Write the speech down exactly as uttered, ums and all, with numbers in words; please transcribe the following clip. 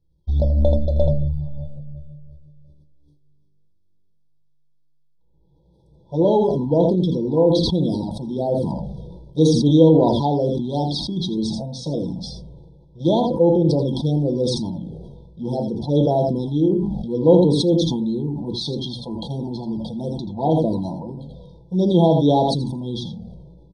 Hello and welcome to the Lord's Ping app for the iPhone. This video will highlight the app's features and settings. The app opens on the camera list menu. You have the playback menu, your local search menu, which searches for cameras on the connected Wi-Fi network, and then you have the app's information.